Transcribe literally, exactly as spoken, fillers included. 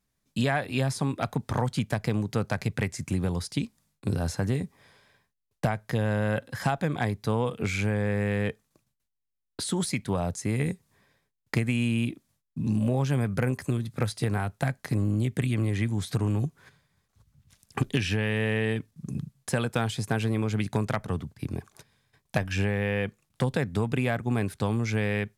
ja, ja som ako proti takémuto, také precitlivelosti v zásade, tak e, chápem aj to, že sú situácie, kedy môžeme brnknúť proste na tak nepríjemne živú strunu, že celé to naše snaženie môže byť kontraproduktívne. Takže toto je dobrý argument v tom, že